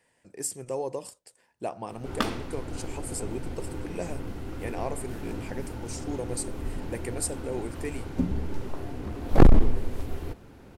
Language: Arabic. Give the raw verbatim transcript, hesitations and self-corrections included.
اسم دواء ضغط، لا ما انا ممكن ممكن ما اكونش حافظ ادويه الضغط كلها، يعني اعرف ال- الحاجات المشهوره مثلا. لكن مثلا لو قلت لي